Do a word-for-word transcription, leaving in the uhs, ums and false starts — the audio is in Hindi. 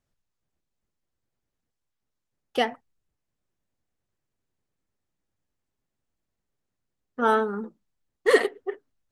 क्या? हाँ।